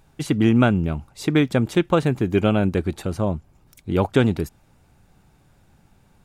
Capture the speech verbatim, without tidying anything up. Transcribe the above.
칠십일만 명, 십일 점 칠 퍼센트 늘어나는 데 그쳐서 역전이 됐습니다.